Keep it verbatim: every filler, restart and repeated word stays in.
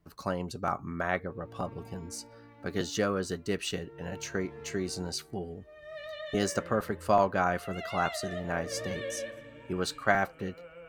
of claims about MAGA Republicans because Joe is a dipshit and a tre- treasonous fool. He is the perfect fall guy for the collapse of the United States. He was crafted